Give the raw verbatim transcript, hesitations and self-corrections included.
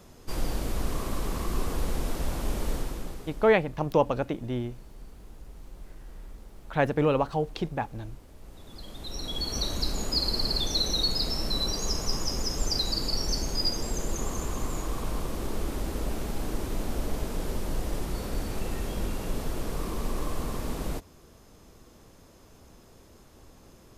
อีกก็ยังเห็นทำตัวปกติดีใครจะไปรู้เลยว่าเขาคิดแบบนั้น